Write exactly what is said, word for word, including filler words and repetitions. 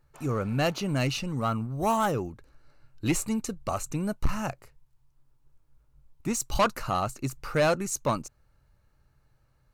your imagination run wild, listening to Busting the Pack. This podcast is proudly sponsored